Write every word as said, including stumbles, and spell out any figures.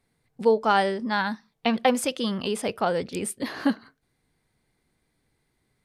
vocal na I'm I'm seeking a psychologist.